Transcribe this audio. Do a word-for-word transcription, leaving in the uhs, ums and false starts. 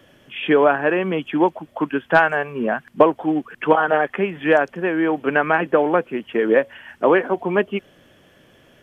شێوە هەرێمێکی وەکو کوردستانە نییە بەڵکو تواناکەی زیاترەوێ و بنەمای دەوڵەتێکێوێ ئەوەی حکوومەتی